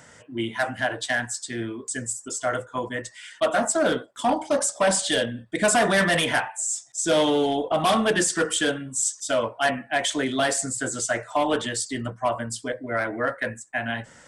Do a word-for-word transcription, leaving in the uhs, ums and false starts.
We haven't had a chance to since the start of COVID. But that's a complex question because I wear many hats. So among the descriptions, so I'm actually licensed as a psychologist in the province where, where I work, and, and I